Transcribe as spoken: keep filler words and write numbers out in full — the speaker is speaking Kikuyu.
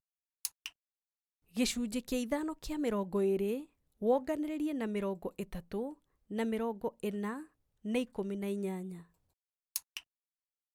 Gĩcunjĩ kĩa ithano kĩa mĩrongo ĩrĩ wonganĩrĩrie na mĩrongo ĩtatũ na mĩrongo ĩna nĩ ikũmi na inyanya.